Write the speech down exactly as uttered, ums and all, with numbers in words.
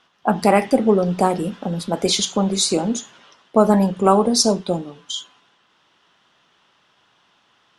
Amb caràcter voluntari, en les mateixes condicions, poden incloure's autònoms.